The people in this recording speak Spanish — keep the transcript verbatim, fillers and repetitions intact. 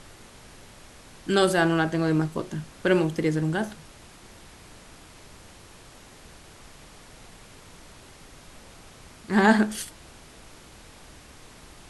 No, o sea, no la tengo de mascota, pero me gustaría ser un gato.